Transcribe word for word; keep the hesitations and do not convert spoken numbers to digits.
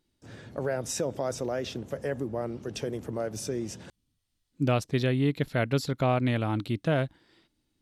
around self-isolation for everyone returning from overseas. ਦੱਸ ਦਿੱਤਾ ਜਾਈਏ ਕਿ ਫੈਡਰਲ ਸਰਕਾਰ ਨੇ ਐਲਾਨ ਕੀਤਾ ਹੈ